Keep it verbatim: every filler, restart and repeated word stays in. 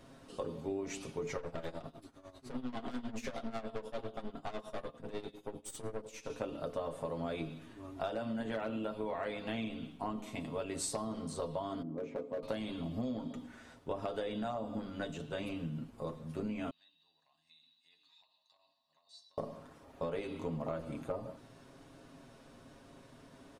और गोश्त को चढ़ाया। खूबसूरत शक्ल अता फरमाई। अलम नजअल लहु ऐनैन, आँखें, व लिसान, ज़बान, व शफ़तैन, होंठ, व हदैनाहु नजदैन, और दुनिया में दो राहें, एक हक़ का रास्ता और एक गुमराही का